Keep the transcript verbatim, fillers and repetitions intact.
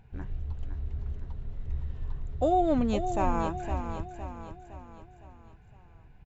умница